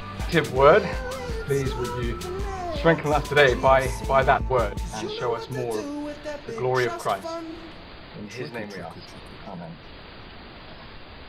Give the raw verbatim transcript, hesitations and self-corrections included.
tip word. Please would you strengthen us today by, by that word and show us more of the glory of Christ. In his name we ask. Amen.